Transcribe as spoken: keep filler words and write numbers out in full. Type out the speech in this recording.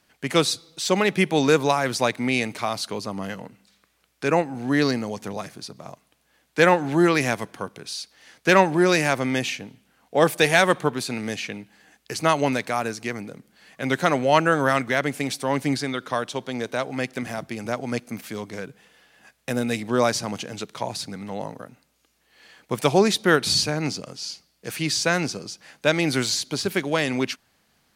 Because so many people live lives like me in Costco's on my own. They don't really know what their life is about. They don't really have a purpose. They don't really have a mission. Or if they have a purpose and a mission, it's not one that God has given them. And they're kind of wandering around, grabbing things, throwing things in their carts, hoping that that will make them happy and that will make them feel good. And then they realize how much it ends up costing them in the long run. But if the Holy Spirit sends us, if he sends us, that means there's a specific way in which